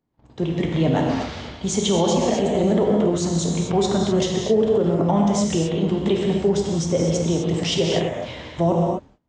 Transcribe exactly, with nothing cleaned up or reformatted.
tot die probleme. Die situasie vereis dringende oplossings om die poskantoor se tekortkoming aan te spreek en doeltreffende posdienste in die streek te verseker. Waar